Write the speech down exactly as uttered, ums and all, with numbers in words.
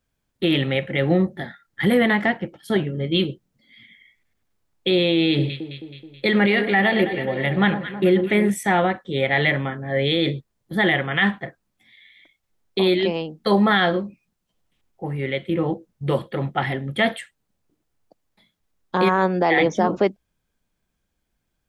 Él me pregunta, Ale, ven acá, ¿qué pasó? Yo le digo, eh, el marido de Clara le pegó a la hermana. Él pensaba que era la hermana de él, o sea, la hermanastra. Ok, Él, tomado, cogió y le tiró dos trompas al muchacho. El ándale, o sea, muchacho, fue